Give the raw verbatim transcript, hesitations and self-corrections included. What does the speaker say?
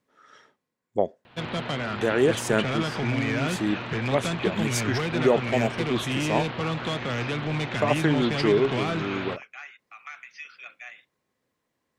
Bon. Derrière, c'est un peu flou, c'est pas super. Mais est-ce que je pouvais en prendre en photo, c'était ça. Ça a fait une autre chose, euh, voilà.